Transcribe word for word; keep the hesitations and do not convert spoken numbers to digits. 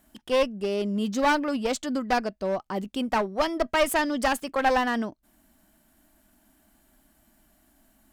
ಕೇಕ್‌ಗೆ ನಿಜ್ವಾಗ್ಲೂ ಎಷ್ಟ್ ದುಡ್ಡಾಗತ್ತೋ ಅದ್ಕಿಂತ ಒಂದ್ ಪೈಸೆನೂ ಜಾಸ್ತಿ ಕೊಡಲ್ಲ ನಾನು.